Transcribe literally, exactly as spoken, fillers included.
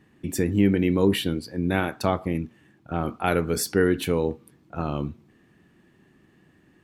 and human emotions and not talking uh, out of a spiritual um,